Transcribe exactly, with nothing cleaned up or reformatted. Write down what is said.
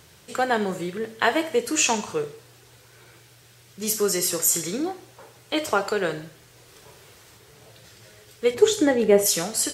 icône amovible avec des touches en creux, disposées sur six lignes et trois colonnes. Les touches de navigation se